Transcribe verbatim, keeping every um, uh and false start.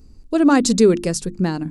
What am I to do at Guestwick Manor?